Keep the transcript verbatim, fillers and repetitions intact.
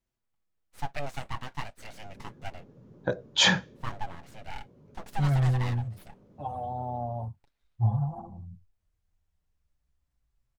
ショップにスーパーばっかり中心に買ってるえちゅサンドの話で、特徴もそれぞれあるんですよ。ああ。